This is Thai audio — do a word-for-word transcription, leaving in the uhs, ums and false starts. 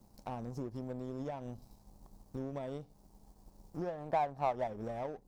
อ่านหนังสือพิมพ์วันนี้หรือยังรู้ไหมเรื่องการข่าวใหญ่ไปแล้ว